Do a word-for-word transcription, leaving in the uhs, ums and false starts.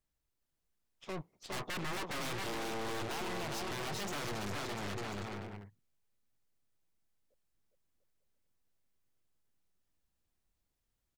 So, siapa dulu kalau masih